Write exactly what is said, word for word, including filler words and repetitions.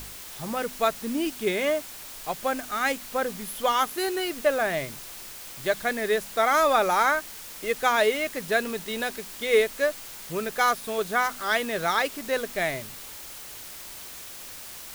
हमर पत्नीकेँ अपन आँखि पर विश्वासे नहि भेलनि जखन रेस्तरांवला एकाएक जन्मदिनक केक हुनका सोझाँ आनि राखि देलकनि।